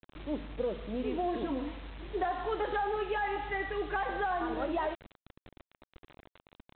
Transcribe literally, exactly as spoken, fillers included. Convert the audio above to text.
Пусть просит, не рискует. Боже мой, да откуда же оно явится, это указание? Оно явится.